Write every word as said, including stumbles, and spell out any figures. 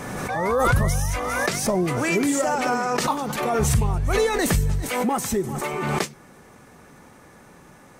Ruckus sound. We are article smart. What do you this? Massive.